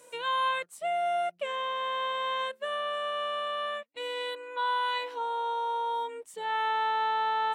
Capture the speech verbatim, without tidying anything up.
We are together in my hometown.